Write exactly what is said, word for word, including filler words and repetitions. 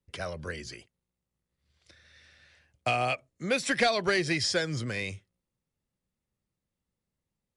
Calabrese. Uh, Mister Calabrese sends me